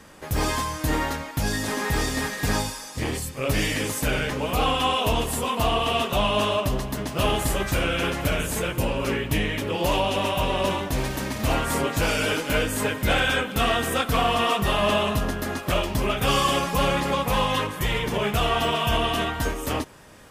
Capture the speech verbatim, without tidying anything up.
Ispravi se gora oslovana, nasočete se vojni dola, nasočete se plebna zakana, kam vraga tvoj